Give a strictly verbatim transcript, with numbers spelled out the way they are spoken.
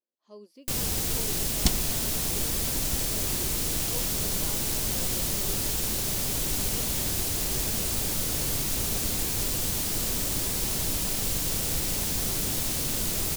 ꯍꯧꯖꯤꯛ